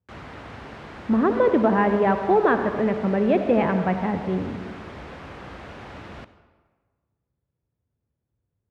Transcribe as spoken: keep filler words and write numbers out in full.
Muhammadu Buhari ya koma Katsina kamar yadda ya ambata zai yi.